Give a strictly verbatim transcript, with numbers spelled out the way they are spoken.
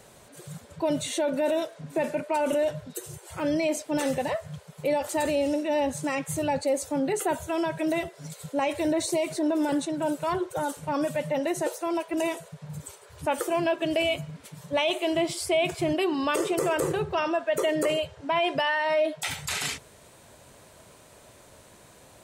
కొంచెం sugar, pepper powder అన్నీ వేసుకున్నాను కదా. ఇది ఒకసారి ఈవినింగ్ స్నాక్స్ ఇలా చేసుకోండి. సబ్స్క్రైబ్ నొక్కండి, లైక్ అండి, షేర్స్ ఉండే మనిషి కాల్ కామెంట్ పెట్టండి. సబ్స్క్రైబ్ నొక్కండి, సబ్స్క్రైబ్ నొక్కండి, లైక్ అండి, షేర్స్ ఉండి మనిషి అంటూ కామెంట్ పెట్టండి. Bye bye.